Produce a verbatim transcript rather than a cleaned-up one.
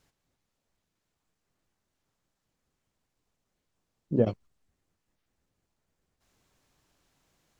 Ya.